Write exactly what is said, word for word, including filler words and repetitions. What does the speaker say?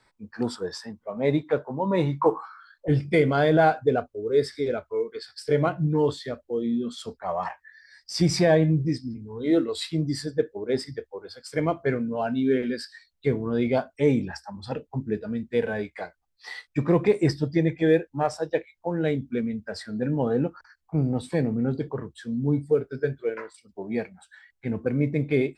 incluso de Centroamérica como México, el tema de la, de la pobreza y de la pobreza extrema no se ha podido socavar. Sí se han disminuido los índices de pobreza y de pobreza extrema, pero no a niveles que uno diga, hey, la estamos completamente erradicando. Yo creo que esto tiene que ver más allá que con la implementación del modelo, con unos fenómenos de corrupción muy fuertes dentro de nuestros gobiernos, que no permiten que